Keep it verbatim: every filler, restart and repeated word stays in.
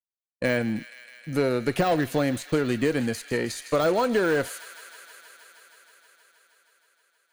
And the, the Calgary Flames clearly did in this case. But I wonder if